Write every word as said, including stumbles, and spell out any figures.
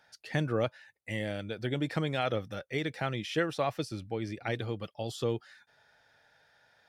Kendra, and they're going to be coming out of the Ada County Sheriff's Office, is Boise, Idaho, but also